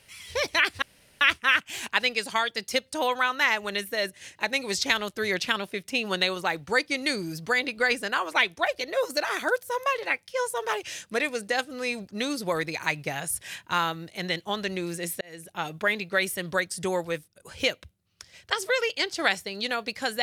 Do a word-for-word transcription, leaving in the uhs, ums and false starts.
I think it's hard to tiptoe around that when it says, I think it was Channel three or Channel fifteen when they was like, breaking news, Brandy Grayson. I was like, breaking news? Did I hurt somebody? Did I kill somebody? But it was definitely newsworthy, I guess. Um, and then on the news, it says, uh, Brandy Grayson breaks door with hip. That's really interesting, you know, because